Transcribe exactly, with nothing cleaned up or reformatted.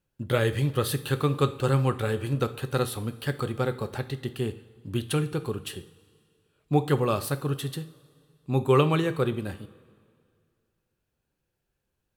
Driving ପ୍ରଶିକ୍ଷକଙ୍କ ଦ୍ୱାରା ମୋ driving ଦକ୍ଷତାର ସମୀକ୍ଷା କରିବାର କଥାଟି ଟିକେ ବିଚଳିତ କରୁଛି। ମୁଁ କେବଳ ଆଶା କରୁଛି ଯେ ମୁଁ ଗୋଳମାଳିଆ କରିବି ନାହିଁ।